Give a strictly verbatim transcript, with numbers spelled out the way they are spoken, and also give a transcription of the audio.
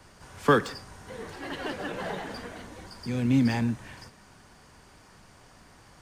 Furt. You and me, man.